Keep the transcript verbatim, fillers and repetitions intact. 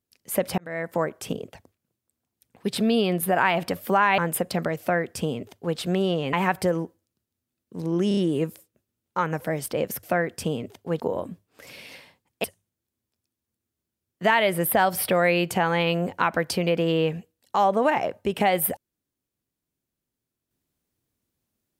September fourteenth, which means that I have to fly on September thirteenth, which means I have to leave on the first day of thirteenth, which cool. That is a self-storytelling opportunity all the way, because